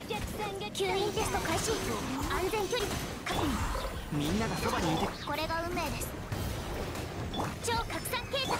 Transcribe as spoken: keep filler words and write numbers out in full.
吸引テスト開始。安全距離みんながそばにいて。これが運命です。超拡散計画。